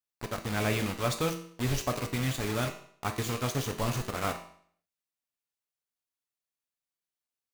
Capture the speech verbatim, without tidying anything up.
porque al final hay unos gastos y esos patrocinios ayudan a que esos gastos se puedan sufragar.